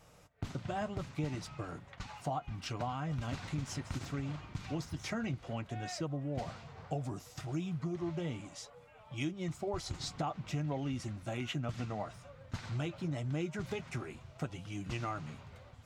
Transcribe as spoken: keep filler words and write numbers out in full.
The Battle of Gettysburg, fought in July nineteen sixty-three, was the turning point in the Civil War. Over three brutal days, Union forces stopped General Lee's invasion of the North, making a major victory for the Union Army.